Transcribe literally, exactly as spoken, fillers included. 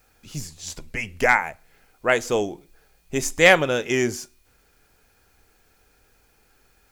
he's just a big guy, right? So his stamina is